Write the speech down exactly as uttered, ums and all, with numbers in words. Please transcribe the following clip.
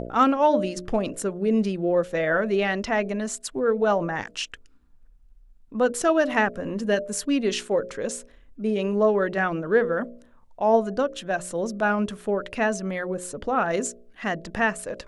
On all these points of windy warfare, the antagonists were well matched. But so it happened that the Swedish fortress, being lower down the river, all the Dutch vessels bound to Fort Casimir with supplies had to pass it.